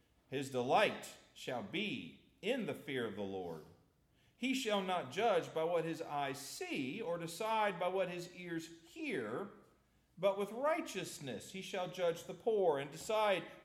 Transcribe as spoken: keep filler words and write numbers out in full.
His delight shall be in the fear of the Lord. He shall not judge by what his eyes see, or decide by what his ears hear, but with righteousness he shall judge the poor, and decide